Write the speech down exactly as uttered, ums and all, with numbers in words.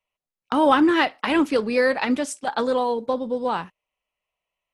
Oh, I'm not, I don't feel weird. I'm just a little blah, blah, blah, blah.